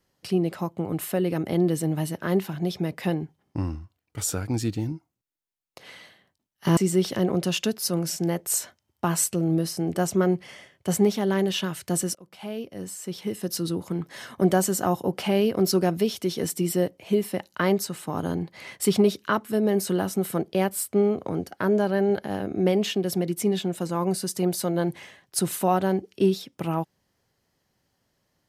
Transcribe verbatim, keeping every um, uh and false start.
Klinik hocken und völlig am Ende sind, weil sie einfach nicht mehr können. Hm. Was sagen Sie denen? Dass sie sich ein Unterstützungsnetz basteln müssen, dass man das nicht alleine schafft, dass es okay ist, sich Hilfe zu suchen und dass es auch okay und sogar wichtig ist, diese Hilfe einzufordern, sich nicht abwimmeln zu lassen von Ärzten und anderen äh, Menschen des medizinischen Versorgungssystems, sondern zu fordern, ich brauche